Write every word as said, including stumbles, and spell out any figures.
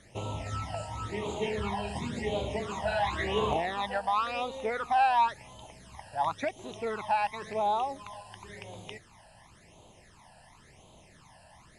And your Miles clear to pack. Bellatrix is clear to pack as well.